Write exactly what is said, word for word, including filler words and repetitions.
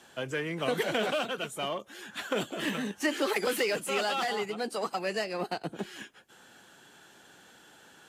梁振英講嘅特首，即係都係嗰四個字啦，睇下你點樣組合嘅啫咁啊。